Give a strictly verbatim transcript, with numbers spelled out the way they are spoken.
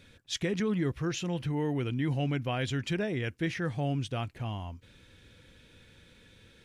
Schedule your personal tour with a new home advisor today at fisher homes dot com.